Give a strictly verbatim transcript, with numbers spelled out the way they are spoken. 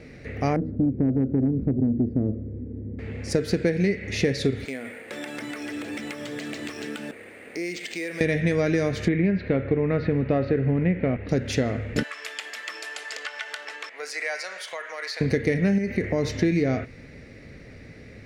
आज की ताज़ा तरीन खबरों के साथ सबसे पहले शह सुर्खियाँ। एज्ड केयर में रहने वाले ऑस्ट्रेलियंस का कोरोना से मुतासिर होने का खदशा। वज़ीर आज़म स्कॉट मॉरिसन का कहना है कि ऑस्ट्रेलिया